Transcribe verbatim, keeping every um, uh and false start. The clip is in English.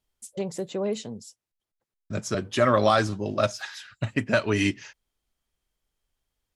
situations. That's a generalizable lesson, right? That we